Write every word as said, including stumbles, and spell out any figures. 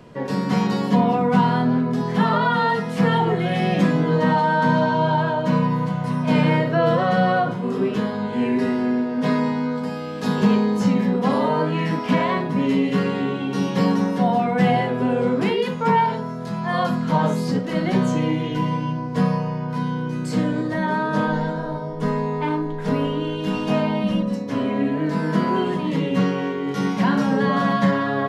For uncontrolling love ever bring you into all you can be. For every breath of possibility to love and create beauty. Come alive.